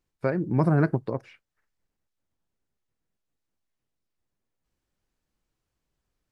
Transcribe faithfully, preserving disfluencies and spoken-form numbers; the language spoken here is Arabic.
فاهم؟ المطره هناك ما بتقفش.